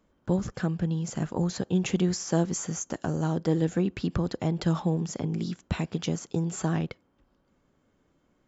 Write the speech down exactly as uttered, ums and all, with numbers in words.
Both companies have also introduced services that allow delivery people to enter homes and leave packages inside.